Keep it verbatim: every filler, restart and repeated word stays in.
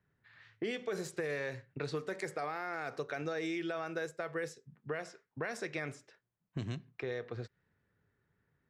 Y pues este resulta que estaba tocando ahí la banda esta Brass, Brass, Brass Against, uh-huh. que pues es